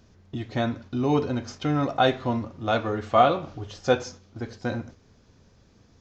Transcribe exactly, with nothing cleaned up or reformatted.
you can load an external icon library file which sets the extent